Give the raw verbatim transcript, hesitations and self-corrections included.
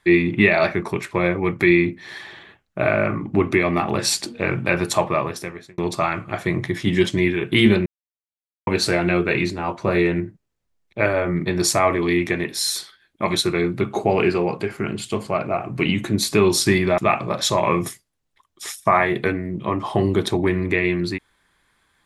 be, yeah, like a clutch player would be um, would be on that list uh, at the top of that list every single time. I think if you just need it, even obviously, I know that he's now playing um, in the Saudi league, and it's obviously the the quality is a lot different and stuff like that. But you can still see that that that sort of fight and on hunger to win games